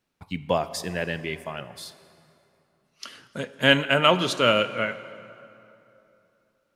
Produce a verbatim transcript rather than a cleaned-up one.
Bucks in that N B A Finals. And and I'll just uh, uh,